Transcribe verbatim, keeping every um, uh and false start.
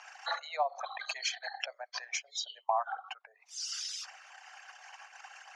e-authentication implementations in the market today.